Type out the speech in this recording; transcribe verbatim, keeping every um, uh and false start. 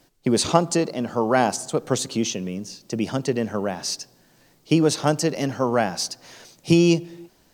He was hunted and harassed. That's what persecution means, to be hunted and harassed. He was hunted and harassed. He